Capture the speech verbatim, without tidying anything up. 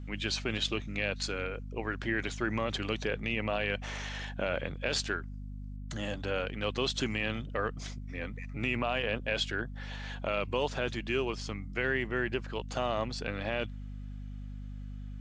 We just finished looking at, uh, over the period of three months, we looked at Nehemiah uh, and Esther. And, uh, you know, those two men, or men, Nehemiah and Esther, uh, both had to deal with some very, very difficult times and had